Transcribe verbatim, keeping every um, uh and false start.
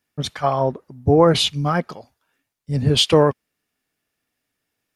was called Boris Michael in historical.